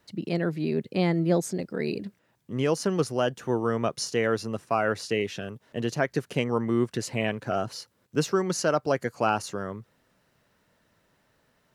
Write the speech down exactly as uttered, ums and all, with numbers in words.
to be interviewed, and Nielsen agreed. Nielsen was led to a room upstairs in the fire station, and Detective King removed his handcuffs. This room was set up like a classroom.